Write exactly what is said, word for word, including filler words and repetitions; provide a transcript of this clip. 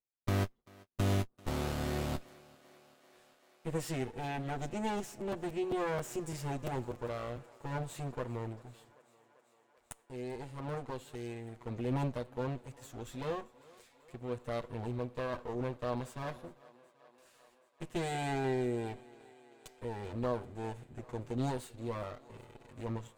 Es decir, eh, lo que tiene es una pequeña síntesis auditiva incorporada, con cinco armónicos. Eh, este armónico se complementa con este suboscilador, que puede estar en la misma octava o una octava más abajo. Este eh, knob de, de contenido sería, eh, digamos,